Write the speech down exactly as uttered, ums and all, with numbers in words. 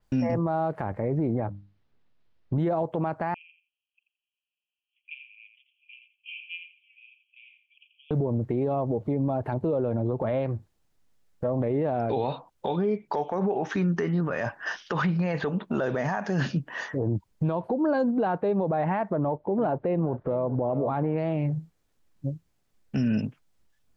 ừ. xem uh, cả cái gì nhỉ, Nier Automata. Hơi buồn một tí, uh, bộ phim uh, Tháng Tư Lời Nói Dối Của Em. Rồi ông đấy uh... ủa có cái có có bộ phim tên như vậy à? Tôi nghe giống lời bài hát hơn. Nó cũng là, là tên một bài hát và nó cũng là tên một uh, bộ, bộ anime. Ừ.